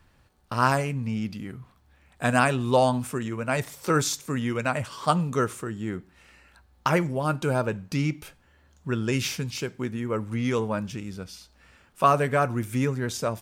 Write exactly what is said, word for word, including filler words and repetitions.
I need you, and I long for you, and I thirst for you, and I hunger for you. I want to have a deep relationship with you, a real one, Jesus. Father God, reveal yourself